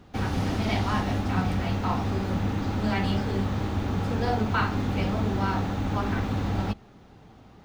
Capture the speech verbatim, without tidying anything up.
ไม่ได้ว่าแบบจะเอาอย่างไรต่อคือเมื่ออันนี้คือคือเริ่มรู้ปะเฟซก็รู้ว่าพอหา